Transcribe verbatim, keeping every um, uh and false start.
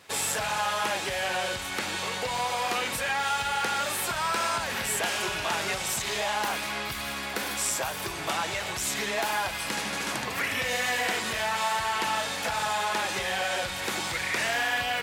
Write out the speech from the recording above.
Боль терзает. Затуманен взгляд, затуманен взгляд. Время